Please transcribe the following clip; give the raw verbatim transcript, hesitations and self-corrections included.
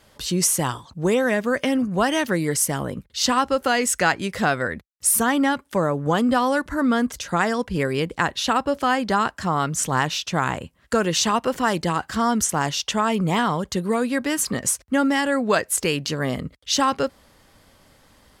you sell. Wherever and whatever you're selling, Shopify's got you covered. Sign up for a one dollar per month trial period at shopify.com slash try. Go to shopify.com slash try now to grow your business, no matter what stage you're in. Shopify.